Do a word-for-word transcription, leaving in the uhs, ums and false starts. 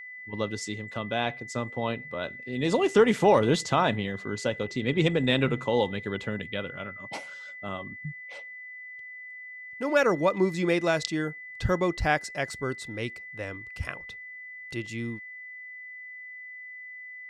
Would love to see him come back at some point, but and he's only thirty-four. There's time here for Psycho T. Maybe him and Nando De Colo make a return together. I don't know. Um, no matter what moves you made last year, TurboTax experts make them count. Did you